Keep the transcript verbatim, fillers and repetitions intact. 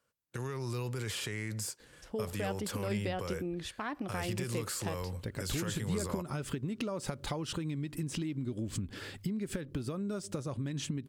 There were a little bit of shades of the old Tony, but uh, he did look slow. Der katholische Diakon Alfred Niklaus hat Tauschringe mit ins Leben gerufen. Ihm gefällt besonders, dass auch Menschen mit